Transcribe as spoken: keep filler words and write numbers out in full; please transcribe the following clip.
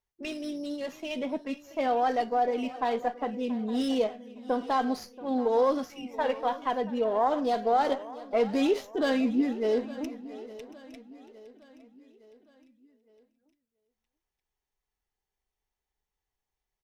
menininho assim, e de repente você olha, agora ele faz academia, então tá musculoso, assim, sabe aquela cara de homem agora? É bem estranho de ver.